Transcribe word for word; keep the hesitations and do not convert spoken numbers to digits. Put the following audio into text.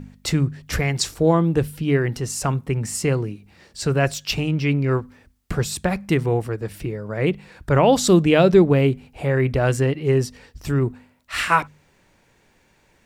to transform the fear into something silly. So that's changing your perspective over the fear, right? But also the other way Harry does it is through happy